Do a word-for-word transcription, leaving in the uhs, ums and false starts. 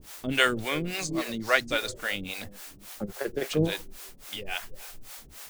Under wounds on the right side of the screen. Critical? Yeah.